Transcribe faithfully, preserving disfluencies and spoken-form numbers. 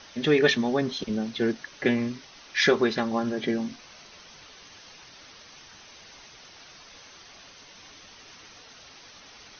研究一个什么问题呢？就是跟社会相关的这种。